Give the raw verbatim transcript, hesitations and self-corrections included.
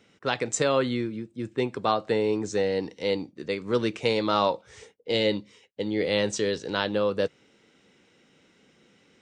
Because I can tell you, you you think about things, and and they really came out in in your answers, and I know that